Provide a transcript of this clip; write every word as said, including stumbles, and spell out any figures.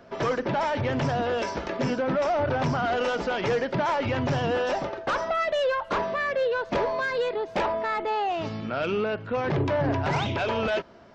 கொடுத்தா என்ன இதழோர மரசம் எடுத்தா என்ன அப்பாடியோ அப்பாடியோ சும்மா இரு சொக்காதே நல்ல கொட்ட நல்ல